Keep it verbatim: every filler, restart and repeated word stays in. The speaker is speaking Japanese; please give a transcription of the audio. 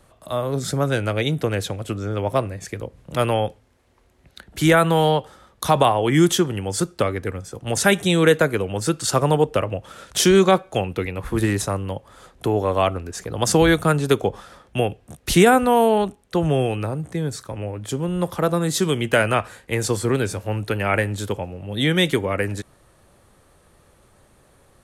あすいません、なんかイントネーションがちょっと全然わかんないですけど、あの、ピアノカバーを YouTube にもずっと上げてるんですよ。もう最近売れたけど、もうずっと遡ったらもう中学校の時の藤井さんの動画があるんですけど、まあそういう感じでこう、もうピアノともうなんていうんですか、もう自分の体の一部みたいな演奏するんですよ。本当にアレンジとかも、もう有名曲アレンジ。